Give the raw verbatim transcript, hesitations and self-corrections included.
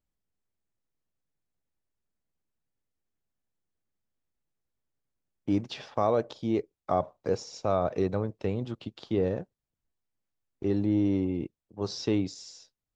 Ele te fala que a, essa, ele não entende o que que é. Ele, vocês